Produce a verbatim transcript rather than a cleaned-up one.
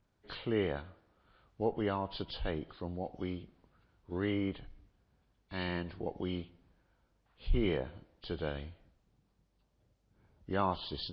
clear what we are to take from what we read and what we hear today. We ask this